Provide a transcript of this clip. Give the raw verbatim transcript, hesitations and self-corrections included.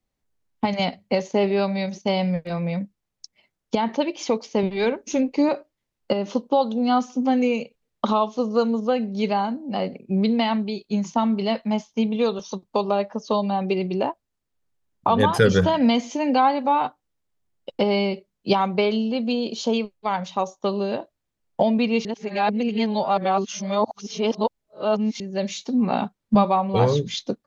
Hani e, seviyor muyum, sevmiyor muyum? Yani tabii ki çok seviyorum. Çünkü e, futbol dünyasında hani hafızamıza giren, yani bilmeyen bir insan bile Messi'yi biliyordur. Futbolla alakası olmayan biri bile. E Ama tabii. işte Messi'nin galiba e, yani belli bir şey varmış, hastalığı. on bir yaşında galiba yine o biraz yok diye izlemiştim de babamla O açmıştık.